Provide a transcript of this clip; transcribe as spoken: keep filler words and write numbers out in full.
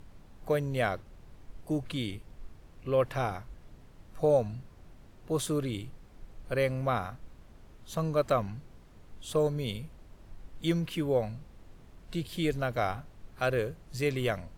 कन्याक, कुकी, लथा, फोम, पचुरी, रेंगमा, संगतम, सौमी, यिमखिउंग, तिखिर नागा आरो जेलियांग।